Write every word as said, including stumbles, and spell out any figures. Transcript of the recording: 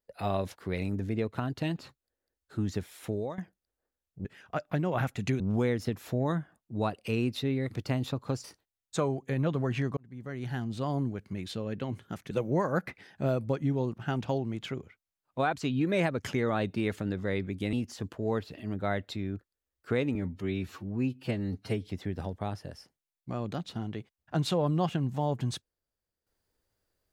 of creating the video content? Who's it for? I, I know I have to do it. Where's it for? What age are your potential customers? So, in other words, you're going to be very hands-on with me, so I don't have to do the work, uh, but you will hand-hold me through it. Oh, absolutely. You may have a clear idea from the very beginning, support in regard to creating your brief. We can take you through the whole process. Well, that's handy. And so I'm not involved in